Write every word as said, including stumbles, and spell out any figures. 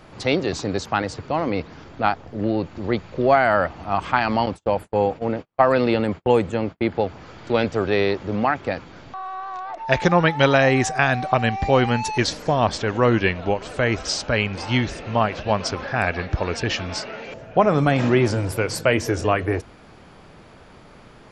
changes in the Spanish economy that would require a high amount of uh, un currently unemployed young people to enter the, the market. Economic malaise and unemployment is fast eroding what faith Spain's youth might once have had in politicians. One of the main reasons that spaces like this